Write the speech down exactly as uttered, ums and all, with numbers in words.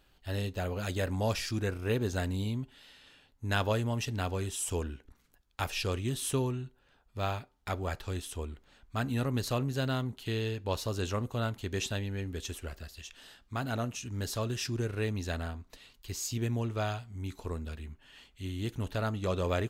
یعنی در واقع اگر ما شور ر بزنیم نوای ما میشه نوای سل، افشاری سل و ابوعطای سل. من اینا رو مثال میزنم که با ساز اجرا میکنم که بشنویم ببینیم به چه صورت هستش. من الان مثال شور ر میزنم که سی بمول و می کرون داریم. یک نکته هم یادآوری